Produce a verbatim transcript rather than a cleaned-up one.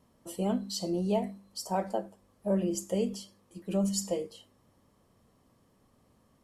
Opción Semilla, Startup, Early Stage y Growth Stage.